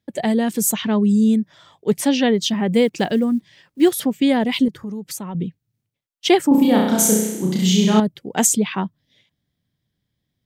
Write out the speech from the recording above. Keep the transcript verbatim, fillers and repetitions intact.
آلاف الصحراويين وتسجلت شهادات لإلهم بيوصفوا فيها رحلة هروب صعبة. شافوا فيها قصف وتفجيرات وأسلحة